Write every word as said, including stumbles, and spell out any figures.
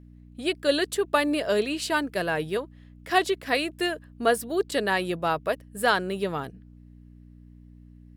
یہِ قٕلہٕ چھُ پننہِ عٲلی شان قلایٮ۪و، کھجہِ کھھیہِ تہٕ مضبوٗط چنایہِ باپتھ زاننہٕ یِوان۔